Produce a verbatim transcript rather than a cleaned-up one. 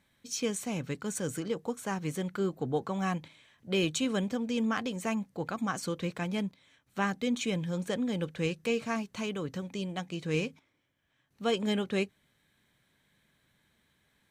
chia sẻ với cơ sở dữ liệu quốc gia về dân cư của Bộ Công an để truy vấn thông tin mã định danh của các mã số thuế cá nhân và tuyên truyền hướng dẫn người nộp thuế kê khai thay đổi thông tin đăng ký thuế. Vậy người nộp thuế